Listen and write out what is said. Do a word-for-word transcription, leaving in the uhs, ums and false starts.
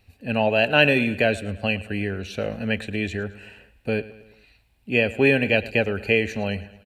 and all that. And I know you guys have been playing for years, so it makes it easier. But yeah, if we only got together occasionally,